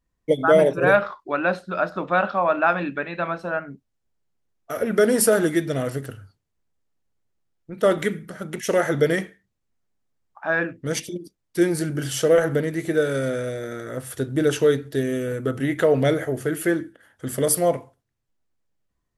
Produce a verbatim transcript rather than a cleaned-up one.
اعمل دايرة. فراخ ولا اسلق اسلق فرخه ولا اعمل البانيه ده مثلا؟ البانيه سهل جدا على فكرة. انت هتجيب هتجيب شرايح البانيه. حلو. ماشي. تنزل بالشرايح البانيه دي كده في تتبيلة شوية آه، بابريكا وملح وفلفل، فلفل اسمر.